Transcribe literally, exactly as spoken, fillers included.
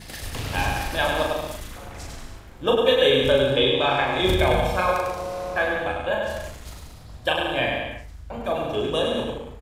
À, thấy không? Lúc cái tiền từ thiện bà Hằng yêu cầu sau khai minh bạch đó, trăm ngàn tấn công chửi bới nhục